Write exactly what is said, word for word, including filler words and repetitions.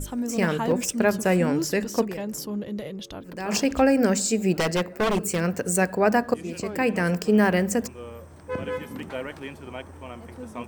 policjantów sprawdzających kobietę. W dalszej kolejności widać, jak policjant zakłada kobiecie kajdanki na ręce.